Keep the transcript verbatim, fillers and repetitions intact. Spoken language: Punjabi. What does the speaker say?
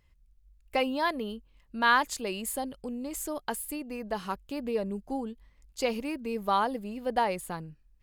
ਕਈਆਂ ਨੇ ਮੈਚ ਲਈ ਸੰਨ ਉੱਨੀ ਸੌ ਅੱਸੀ ਦੇ ਦਹਾਕੇ ਦੇ ਅਨੁਕੂਲ ਚਿਹਰੇ ਦੇ ਵਾਲ ਵੀ ਵਧਾਏ ਸਨ।